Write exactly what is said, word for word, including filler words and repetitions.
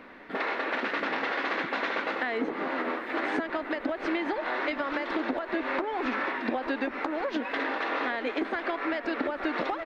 Allez, cinquante mètres droite maison et vingt mètres droite plonge. Droite de plonge. Allez, et cinquante mètres droite trois.